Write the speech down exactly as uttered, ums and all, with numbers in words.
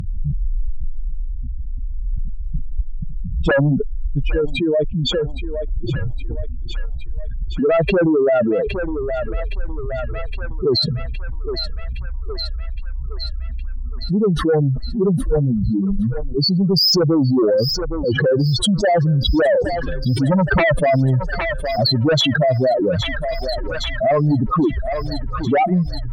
Conservative, like conservative, like conservative, like conservative, like conservative. But I care to elaborate. I care to elaborate. I care to elaborate. I care to listen. I care to listen. I care to listen. I care to listen. I care to listen. We're informing, we're informing you. This isn't the Civil War. Okay, this is two thousand twelve. If you're gonna cough on me, I suggest you cough that way. I don't need the creep. I don't need the creep. Got me?